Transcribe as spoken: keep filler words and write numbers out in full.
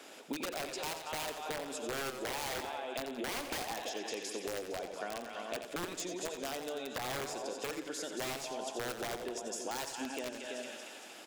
We get our top five films worldwide, and Wonka actually takes the worldwide crown at forty-two point nine million dollars. It's a thirty percent loss from its worldwide business last weekend.